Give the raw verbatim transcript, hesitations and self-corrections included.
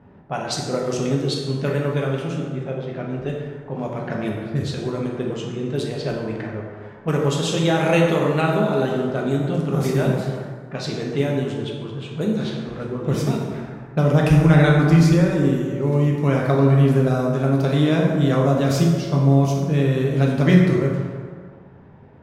para situar a los oyentes en un terreno que ahora mismo se utiliza básicamente como aparcamiento. Seguramente los oyentes ya se han ubicado. Bueno, pues eso ya ha retornado al ayuntamiento en propiedad casi veinte años después de su venta, si no recuerdo pues mal. Sí. La verdad que es una gran noticia y hoy pues acabo de venir de la, de la notaría y ahora ya sí somos eh, el ayuntamiento. ¿eh?